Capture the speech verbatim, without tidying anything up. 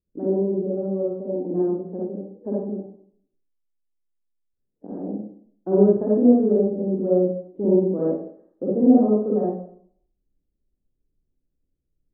My name is Jayla Wilson, and I'm with customer, customer sorry. I'm with customer relations with Dreamsport. Within the local